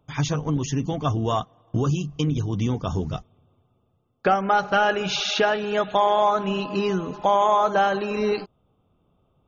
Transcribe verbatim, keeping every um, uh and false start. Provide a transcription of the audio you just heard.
हशर उन मुशरिकों का हुआ वही इन यहूदियों का होगा। कमथलिश शैतानी इज़ क़ाल लिल